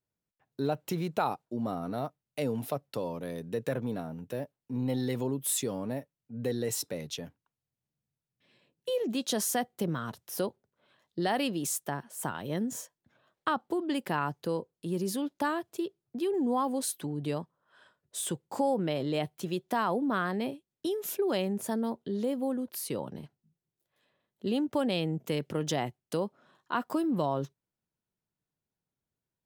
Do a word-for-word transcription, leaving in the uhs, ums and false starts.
L'attività umana è un fattore determinante nell'evoluzione delle specie. Il diciassette marzo la rivista Science ha pubblicato i risultati di un nuovo studio su come le attività umane influenzano l'evoluzione. L'imponente progetto ha coinvolto